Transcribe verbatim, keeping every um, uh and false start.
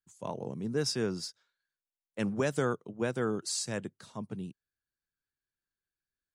follow. I mean, this is, and whether whether said company